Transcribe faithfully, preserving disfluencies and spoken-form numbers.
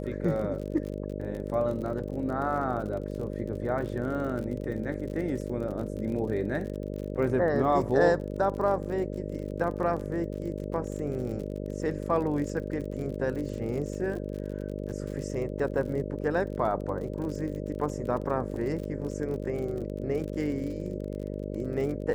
fica é, falando nada com nada, a pessoa fica viajando, entende, né? Que tem isso quando, antes de morrer, né? Por exemplo, é, meu avô... É, dá pra ver que, dá pra ver que, tipo assim, se ele falou isso é porque ele tinha inteligência é suficiente, até mesmo porque ele é papa. Inclusive, tipo assim, dá pra ver que você não tem nem Q I e nem,